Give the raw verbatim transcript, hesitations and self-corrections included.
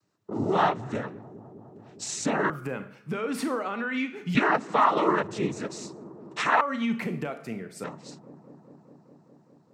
Love them. Serve them. Those who are under you, you're a follower of Jesus. How are you conducting yourselves?